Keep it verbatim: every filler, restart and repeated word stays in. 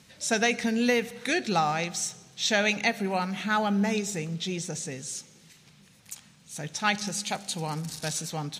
so they can live good lives, showing everyone how amazing Jesus is. So Titus chapter one, verses one to